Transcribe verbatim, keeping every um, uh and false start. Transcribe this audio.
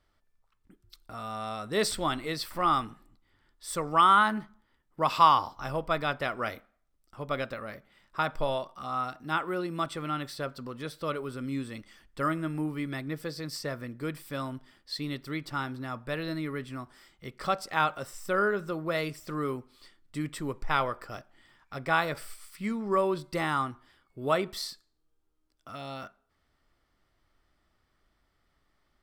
Uh, this one is from Saran Rahal. I hope I got that right. I hope I got that right. Hi, Paul. Uh, not really much of an unacceptable. Just thought it was amusing. During the movie Magnificent Seven, good film. Seen it three times now. Better than the original. It cuts out a third of the way through due to a power cut. A guy a few rows down wipes... Uh,